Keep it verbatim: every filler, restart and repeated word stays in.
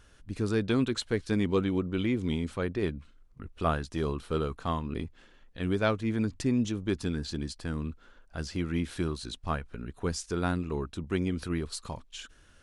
"Because I don't expect anybody would believe me if I did," replies the old fellow calmly, and without even a tinge of bitterness in his tone, as he refills his pipe and requests the landlord to bring him three of Scotch.